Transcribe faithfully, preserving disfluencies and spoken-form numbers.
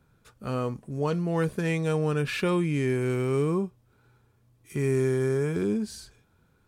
Um, one more thing I want to show you is